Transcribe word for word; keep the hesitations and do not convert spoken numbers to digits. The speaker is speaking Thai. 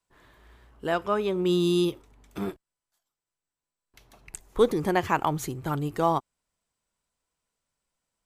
แล้วก็ยังมี พูดถึงธนาคารออมสินตอนนี้ก็